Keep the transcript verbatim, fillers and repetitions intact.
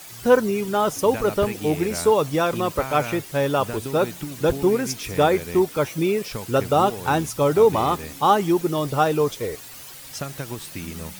Arthur નીવના સૌપ્રથમ ઓગણીસો અગિયારમાં પ્રકાશિત થયેલા પુસ્તક the tourist guide two Kashmir, Ladakh and સ્કર્ડોમાં આ યુગ નોંધાયેલો છે.